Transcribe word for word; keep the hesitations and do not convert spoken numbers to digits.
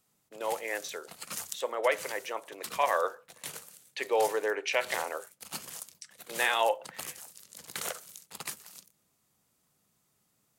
No answer. So my wife and I jumped in the car to go over there to check on her. Now,